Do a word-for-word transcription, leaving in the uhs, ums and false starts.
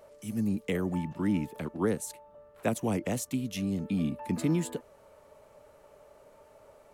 even the air we breathe at risk. That's why S D G and E continues to